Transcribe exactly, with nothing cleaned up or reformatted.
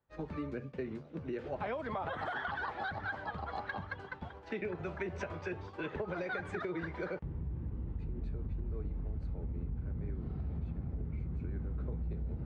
福利门等于互联网。哎呦我的妈！形容的非常真实。我们来看最后一个。停车拼到一帮草莓，还没有发现我，是不是有点考验我？